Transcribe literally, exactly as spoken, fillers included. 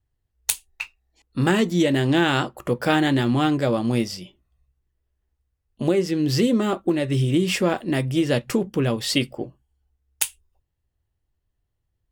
Maji yanang'aa kutokana na mwanga wa mwezi. Mwezi mzima unadhihirishwa na giza tupu la usiku.